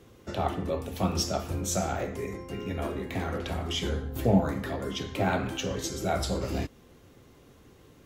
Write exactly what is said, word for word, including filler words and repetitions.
Talking about the fun stuff inside, the, the, you know, your countertops, your flooring colors, your cabinet choices, that sort of thing.